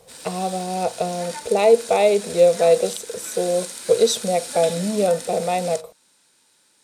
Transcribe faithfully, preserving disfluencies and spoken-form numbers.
Aber äh, bleib bei dir, weil das ist so, wo ich merke, bei mir und bei meiner